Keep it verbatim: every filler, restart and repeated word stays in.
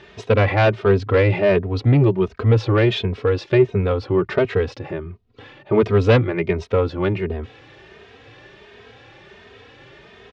that I had for his grey head was mingled with commiseration for his faith in those who were treacherous to him, and with resentment against those who injured him.